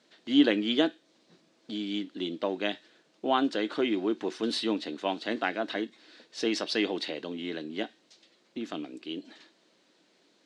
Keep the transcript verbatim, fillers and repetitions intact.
二零二一二年度嘅灣仔區議會撥款使用情況，請大家睇四十四號斜棟二零二一呢份文件。